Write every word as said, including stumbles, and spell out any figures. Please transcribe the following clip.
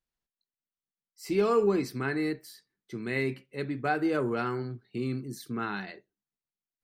She always managed to make everybody around him smile.